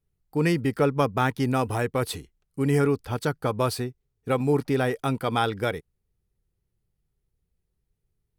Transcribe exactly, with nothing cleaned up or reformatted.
कुनै विकल्प बाँकी नभएपछि उनीहरू थचक्क बसे र मूर्तिलाई अङ्कमाल गरे।